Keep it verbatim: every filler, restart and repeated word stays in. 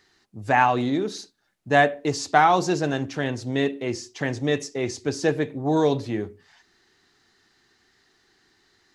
values that espouses and then transmit a, transmits a specific worldview.